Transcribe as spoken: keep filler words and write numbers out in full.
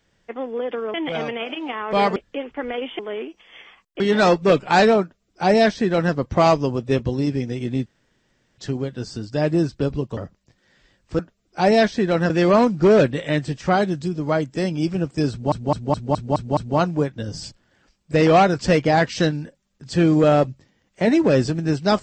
Literally well, emanating out Barbara, informationally. You know, look, I don't, I actually don't have a problem with their believing that you need two witnesses. That is biblical. But I actually don't have their own good, and to try to do the right thing, even if there's one, one, one, one, one, one witness, they ought to take action to, uh, anyways. I mean, there's nothing.